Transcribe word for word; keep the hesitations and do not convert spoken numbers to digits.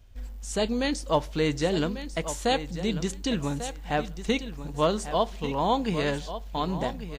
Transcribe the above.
Segments of flagellum, except the distal ones, have thick whorls of long hairs on them.